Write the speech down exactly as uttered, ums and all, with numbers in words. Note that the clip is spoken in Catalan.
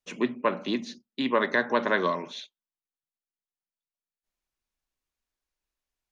vuit partits i marcà quatre gols.